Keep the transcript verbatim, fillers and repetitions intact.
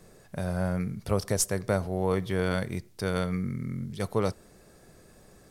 podcastekben, hogy itt gyakorlatilag